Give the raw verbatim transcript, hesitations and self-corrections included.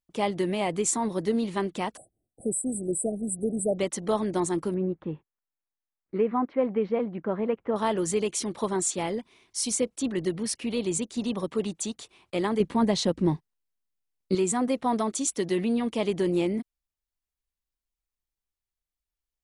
Cal de mai à décembre deux mille vingt-quatre, précise le service d'Elisabeth Borne dans un communiqué. L'éventuel dégel du corps électoral aux élections provinciales, susceptible de bousculer les équilibres politiques, est l'un des points d'achoppement. Les indépendantistes de l'Union calédonienne,